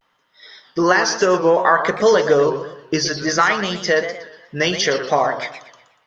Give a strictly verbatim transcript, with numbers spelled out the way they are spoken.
The Lastovo Archipelago is a designated nature park.